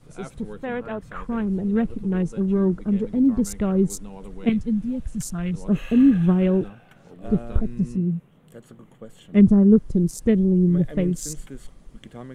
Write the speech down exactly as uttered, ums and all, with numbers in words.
is to ferret out crime and recognize a rogue under any disguise and in the exercise of any vile hypocrisy. That's a good question. And I looked him steadily in the I face. Mean,